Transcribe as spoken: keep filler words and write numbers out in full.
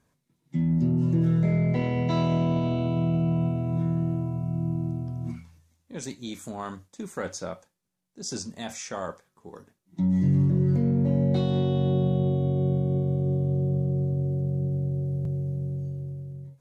Here's the E form, two frets up. This is an F sharp chord.